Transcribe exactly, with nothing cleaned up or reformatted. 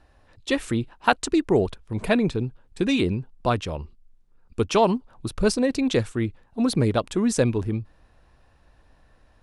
Geoffrey had to be brought from Kennington to the inn by John, but John was personating Geoffrey and was made up to resemble him.